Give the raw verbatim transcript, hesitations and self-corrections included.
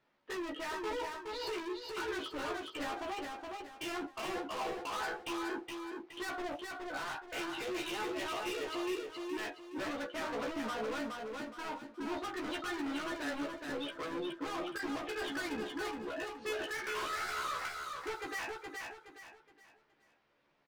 Then the capital C underscore capital capital M O O R E capital capital H A M L E T. That was a capital M, by the way, by the way. Now, look at the screen, you look at look at the screen. No, screen, look at the screen, the screen. See the screen? Look at that, look at that, look at that.